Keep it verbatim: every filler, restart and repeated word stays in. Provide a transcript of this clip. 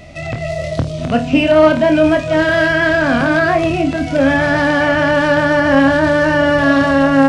बखीरो दन मचाई